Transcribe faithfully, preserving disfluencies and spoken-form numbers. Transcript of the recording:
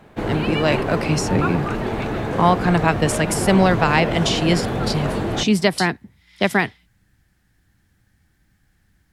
and be like, okay, so you all kind of have this like similar vibe, and she is different. She's different. Different.